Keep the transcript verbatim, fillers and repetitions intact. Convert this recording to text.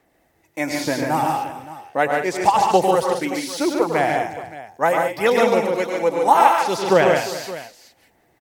and sin not. Right? It's possible for us to be super mad, right? Dealing with, with, with lots of stress.